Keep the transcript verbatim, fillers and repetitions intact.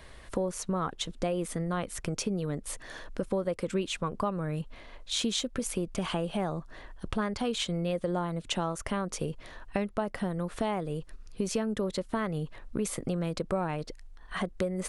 forced march of days and nights continuance before they could reach Montgomery, she should proceed to Hay Hill, a plantation near the line of Charles County, owned by Colonel Fairley, whose young daughter Fanny, recently made a bride, had been the